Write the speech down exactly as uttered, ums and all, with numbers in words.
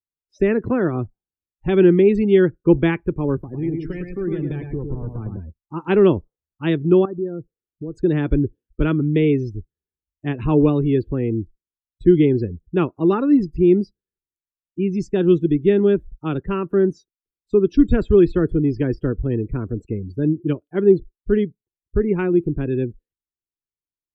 Santa Clara, have an amazing year, go back to Power five. They're going to transfer again back to a Power five night. I, I don't know. I have no idea what's going to happen, but I'm amazed at how well he is playing two games in. Now, a lot of these teams, easy schedules to begin with, out of conference. So the true test really starts when these guys start playing in conference games. Then, you know, everything's pretty pretty highly competitive.